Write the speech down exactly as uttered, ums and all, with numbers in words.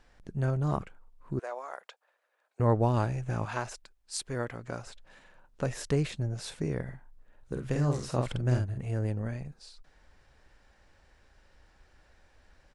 that know not who thou art, nor why thou hast, spirit august, thy station in the sphere that veils itself to men in alien rays.